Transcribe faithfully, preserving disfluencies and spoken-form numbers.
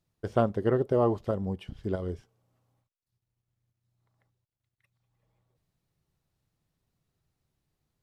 Interesante, creo que te va a gustar mucho si la ves.